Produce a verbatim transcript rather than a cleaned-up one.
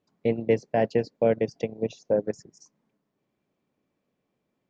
in dispatches for distinguished services.